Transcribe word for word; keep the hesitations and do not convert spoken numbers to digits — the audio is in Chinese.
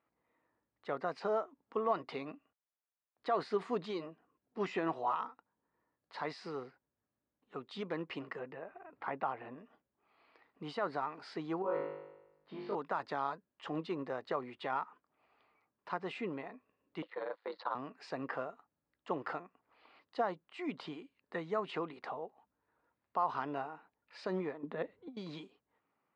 脚踏车不乱停，教室附近不喧哗，才是有基本品格的台大人。李校长是一位极受大家崇敬的教育家，他的训勉的确非常深刻中肯，在具体的要求里头包含了深远的意义。